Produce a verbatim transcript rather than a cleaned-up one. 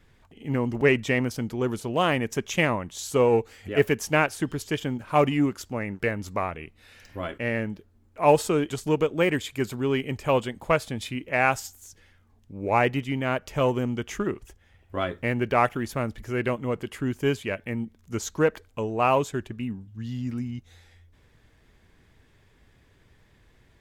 you know, the way Jameson delivers the line, it's a challenge. So yep. if it's not superstition, how do you explain Ben's body? Right. And also, just a little bit later, she gives a really intelligent question. She asks, why did you not tell them the truth? Right. And the doctor responds, because they don't know what the truth is yet. And the script allows her to be really